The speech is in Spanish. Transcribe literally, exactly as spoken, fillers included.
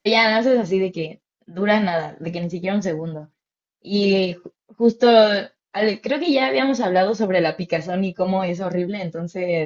Ya no es así de que dura nada, de que ni siquiera un segundo. Y ju- justo, Ale, creo que ya habíamos hablado sobre la picazón y cómo es horrible, entonces